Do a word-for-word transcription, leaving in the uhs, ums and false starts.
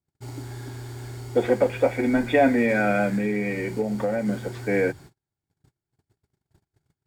ça serait pas tout à fait le maintien, mais, euh, mais bon, quand même, ça serait...